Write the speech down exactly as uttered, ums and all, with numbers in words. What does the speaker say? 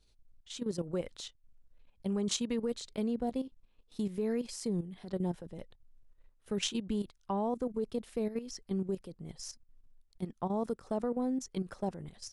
She was a witch, and when she bewitched anybody, he very soon had enough of it, for she beat all the wicked fairies in wickedness, and all the clever ones in cleverness.